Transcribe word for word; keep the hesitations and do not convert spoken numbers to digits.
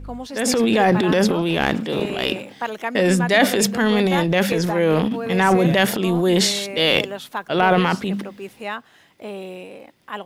That's what we gotta do. That's what we gotta do. Like, because death is permanent and death is real. And I would definitely wish that a lot of my people